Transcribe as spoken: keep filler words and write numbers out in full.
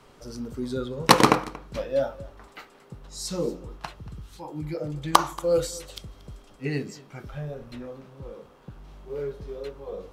This is in the freezer as well. But yeah. So, what we're gonna do first is prepare the olive oil. Where's the olive oil?